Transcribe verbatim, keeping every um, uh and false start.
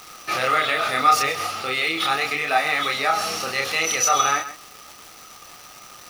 सर्वेट है, फेमस है, तो यही खाने के लिए लाए हैं भैया। तो देखते हैं कैसा बना है।